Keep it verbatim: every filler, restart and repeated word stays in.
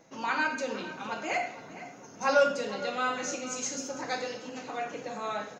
মানার জন্য, আমাদের ভালোর জন্য। যেমন আমরা শিখেছি সুস্থ থাকার জন্য কী কী খাবার খেতে হয়,